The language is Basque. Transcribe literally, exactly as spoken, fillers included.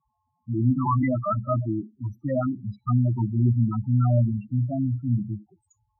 Debido a horriak arkatu ostean, Espainiako Gudu Nazionalaren sutan utzi dituzte.